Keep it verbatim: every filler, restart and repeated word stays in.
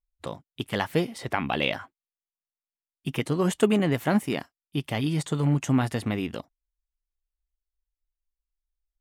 y que la fe se tambalea. Y que todo esto viene de Francia, y que allí es todo mucho más desmedido.